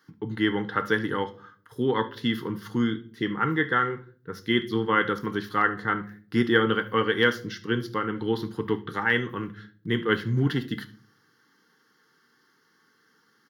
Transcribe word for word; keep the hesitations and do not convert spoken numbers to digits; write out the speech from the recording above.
Umgebung tatsächlich auch proaktiv und früh Themen angegangen. Das geht so weit, dass man sich fragen kann, geht ihr in eure ersten Sprints bei einem großen Produkt rein und nehmt euch mutig die